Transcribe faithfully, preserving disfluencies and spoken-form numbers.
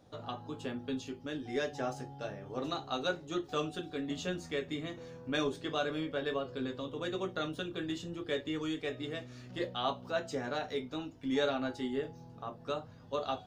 आपको चैंपियनशिप में लिया जा सकता है। वरना अगर जो टर्म्स एंड कंडीशंस कहती हैं, मैं उसके बारे में भी पहले बात कर लेता हूं। तो भाई देखो, टर्म्स एंड कंडीशन जो कहती है वो ये कहती है कि आपका चेहरा एकदम क्लियर आना चाहिए आपका, और आप